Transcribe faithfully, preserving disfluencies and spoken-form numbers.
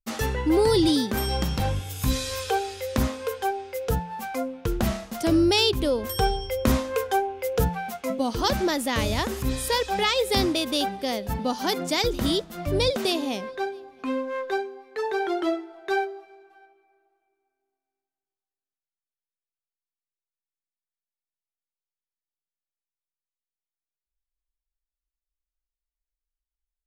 मूली, टमेटो। बहुत मजा आया सरप्राइज अंडे देखकर। बहुत जल्द ही मिलते हैं।